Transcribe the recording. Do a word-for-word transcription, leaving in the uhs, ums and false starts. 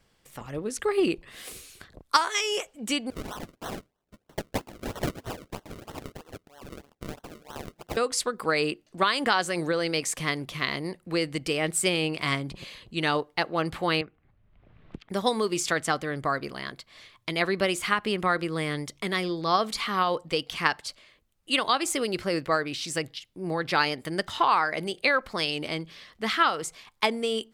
thought it was great. I didn't. Jokes were great. Ryan Gosling really makes Ken Ken with the dancing. And, you know, at one point, the whole movie starts out there in Barbie Land. And everybody's happy in Barbie Land. And I loved how they kept, you know, obviously when you play with Barbie, she's like more giant than the car and the airplane and the house. And they